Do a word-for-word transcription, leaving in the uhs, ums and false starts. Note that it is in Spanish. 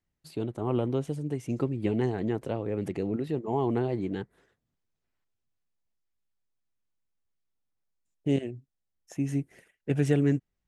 Estamos hablando de sesenta y cinco millones de años atrás, obviamente, que evolucionó a una gallina. Eh, sí, sí, especialmente.